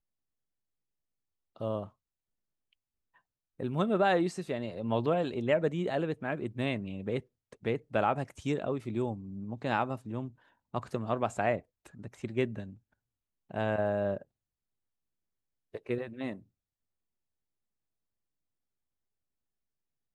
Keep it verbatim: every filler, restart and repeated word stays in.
اه. المهم بقى يا يوسف، يعني موضوع اللعبه دي قلبت معايا بادمان، يعني بقيت بقيت بلعبها كتير قوي في اليوم، ممكن العبها في اليوم اكتر من اربع ساعات، ده كتير جدا. آه. ده كده ادمان.